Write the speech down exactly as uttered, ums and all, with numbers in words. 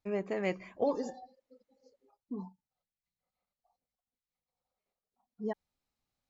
Evet, evet. O üz- Hı.